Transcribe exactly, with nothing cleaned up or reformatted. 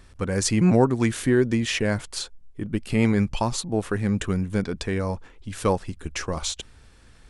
But as he mortally feared these shafts, it became impossible for him to invent a tale he felt he could trust.